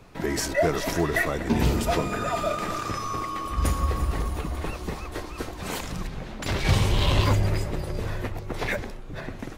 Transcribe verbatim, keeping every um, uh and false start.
Base is better fortified than Hitler's bunker.